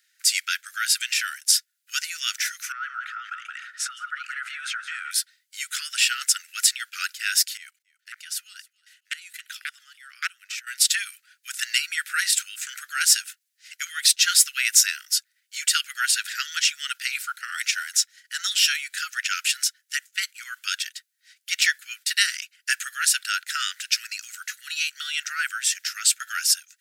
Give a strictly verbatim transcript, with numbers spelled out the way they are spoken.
To you by Progressive Insurance. Whether you love true crime or comedy, celebrity interviews or news, you call the shots on what's in your podcast queue. And guess what? Now you can call them on your auto insurance too, with the Name Your Price tool from Progressive. It works just the way it sounds. You tell Progressive how much you want to pay for car insurance, and they'll show you coverage options that fit your budget. Get your quote today at Progressive dot com to join the over twenty-eight million drivers who trust Progressive.